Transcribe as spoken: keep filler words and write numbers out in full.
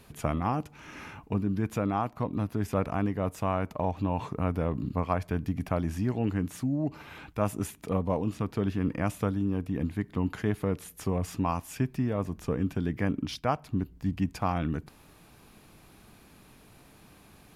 Dezernat. Und im Dezernat kommt natürlich seit einiger Zeit auch noch äh, der Bereich der Digitalisierung hinzu. Das ist äh, bei uns natürlich in erster Linie die Entwicklung Krefelds zur Smart City, also zur intelligenten Stadt mit digitalen Methoden.